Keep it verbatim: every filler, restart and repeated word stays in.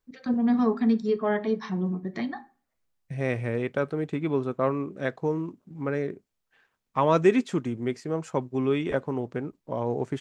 এটা তো মনে হয় ওখানে গিয়ে করাটাই ভালো হবে, তাই না? হ্যাঁ হ্যাঁ, এটা তুমি ঠিকই বলছো, কারণ এখন মানে আমাদেরই ছুটি ম্যাক্সিমাম, সবগুলোই এখন ওপেন, অফিস